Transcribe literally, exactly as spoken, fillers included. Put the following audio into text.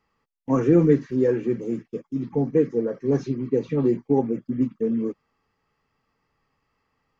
En géométrie algébrique, il complète la classification des courbes cubiques de Newton.